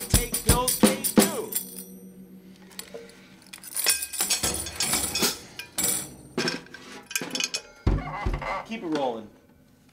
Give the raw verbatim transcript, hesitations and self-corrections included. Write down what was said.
Take those keys too. Keep it rolling.